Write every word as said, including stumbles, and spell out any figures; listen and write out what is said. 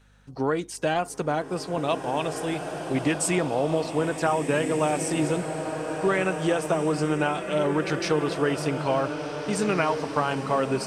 Great stats to back this one up, honestly. We did see him almost win at Talladega last season. Granted, yes, that was in a uh, Richard Childress racing car. He's in an Alpha Prime car this